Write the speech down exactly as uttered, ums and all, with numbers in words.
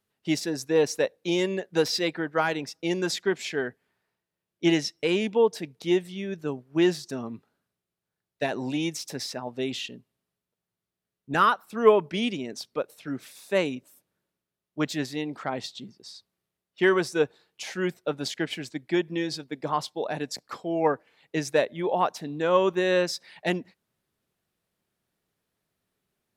He says this, that in the sacred writings, in the Scripture, it is able to give you the wisdom that leads to salvation. Not through obedience, but through faith, which is in Christ Jesus. Here was the truth of the Scriptures. The good news of the gospel at its core is that you ought to know this. And